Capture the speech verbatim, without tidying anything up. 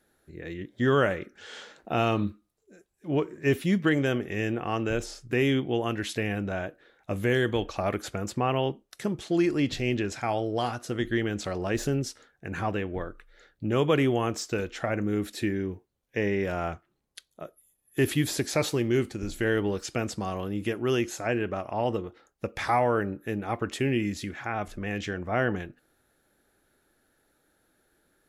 Yeah, you're right. Um, if you bring them in on this, they will understand that a variable cloud expense model completely changes how lots of agreements are licensed and how they work. Nobody wants to try to move to a, uh, if you've successfully moved to this variable expense model and you get really excited about all the, the power and, and opportunities you have to manage your environment,